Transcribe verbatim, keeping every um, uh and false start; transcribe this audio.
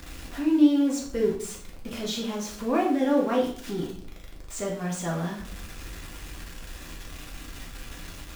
Her name is Boots, because she has four little white feet, said Marcella.